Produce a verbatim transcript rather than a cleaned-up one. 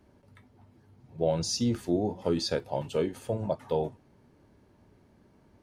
黃師傅去石塘咀豐物道